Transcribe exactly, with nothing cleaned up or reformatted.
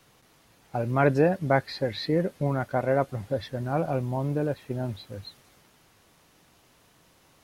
Al marge, va exercir una carrera professional al món de les finances.